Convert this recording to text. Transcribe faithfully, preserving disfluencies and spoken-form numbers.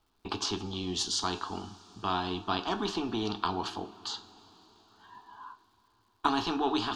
negative news cycle by by everything being our fault. And I think what we have